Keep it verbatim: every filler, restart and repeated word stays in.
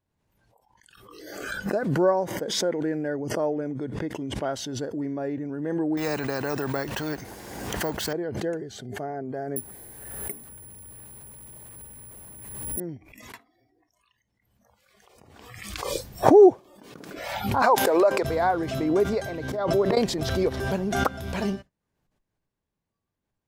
That broth that settled in there with all them good pickling spices that we made, and remember we added that other back to it. Folks, that right there is some fine dining. Mm. Whew. I hope the luck of the Irish be with you and the cowboy dancing skills.